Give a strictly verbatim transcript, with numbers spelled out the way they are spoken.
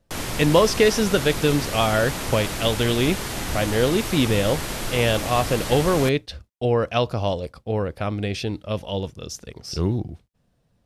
In most cases, the victims are quite elderly, primarily female, and often overweight or alcoholic, or a combination of all of those things. Ooh.